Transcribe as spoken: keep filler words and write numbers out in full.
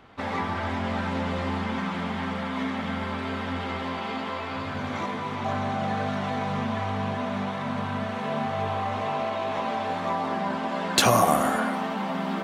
Tar.